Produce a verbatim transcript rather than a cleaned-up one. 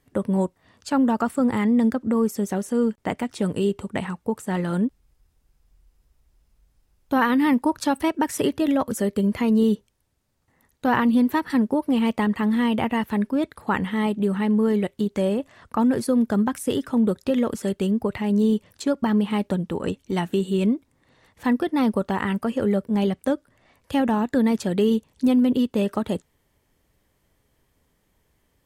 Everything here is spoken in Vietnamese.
đột ngột, trong đó có phương án nâng gấp đôi số giáo sư tại các trường y thuộc đại học quốc gia lớn. Tòa án Hàn Quốc cho phép bác sĩ tiết lộ giới tính thai nhi. Tòa án Hiến pháp Hàn Quốc ngày hai mươi tám tháng hai đã ra phán quyết khoản hai điều hai mươi luật y tế có nội dung cấm bác sĩ không được tiết lộ giới tính của thai nhi trước ba mươi hai tuần tuổi là vi hiến. Phán quyết này của tòa án có hiệu lực ngay lập tức. Theo đó, từ nay trở đi, nhân viên y tế có thể